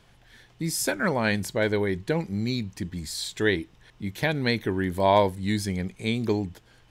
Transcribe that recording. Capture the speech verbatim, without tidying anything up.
These center lines, by the way, don't need to be straight. You can make a revolve using an angled